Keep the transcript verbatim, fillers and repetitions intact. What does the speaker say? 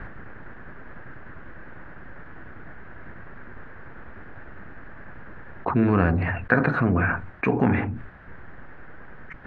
국물 아니야. 딱딱한 거야. 조그매.